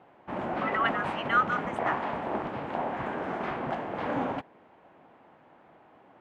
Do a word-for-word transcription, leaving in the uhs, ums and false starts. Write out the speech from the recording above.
Bueno, bueno, si no, ¿dónde está?